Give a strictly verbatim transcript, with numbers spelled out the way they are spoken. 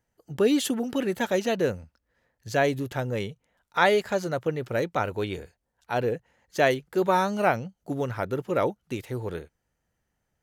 बै सुबुंफोरनि थाखाय जादों, जाय दुथाङै आय-खाजोनाफोरनिफ्राय बारग'यो आरो जाय गोबां रां गुबुन हादोरफोराव दैथायहरो।